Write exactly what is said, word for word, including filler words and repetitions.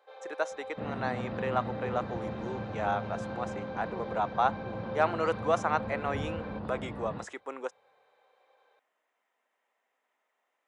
cerita sedikit mengenai perilaku-perilaku ibu. Ya nggak semua sih, ada beberapa yang menurut gue sangat annoying bagi gue, meskipun gue